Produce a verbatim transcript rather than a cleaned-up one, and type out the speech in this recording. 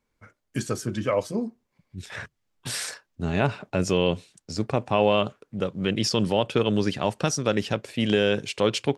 Ist das für dich auch so? Naja, also Superpower, da, wenn ich so ein Wort höre, muss ich aufpassen, weil ich habe viele Stolzstrukturen